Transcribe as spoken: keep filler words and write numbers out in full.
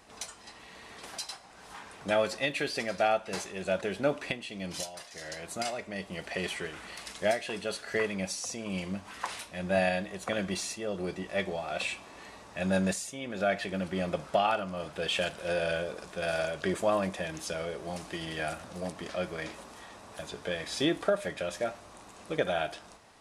Now what's interesting about this is that there's no pinching involved here. It's not like making a pastry. You're actually just creating a seam, and then it's going to be sealed with the egg wash. And then the seam is actually going to be on the bottom of the uh, the beef Wellington, so it won't be uh, it won't be ugly as it bakes. See, perfect, Jessica. Look at that.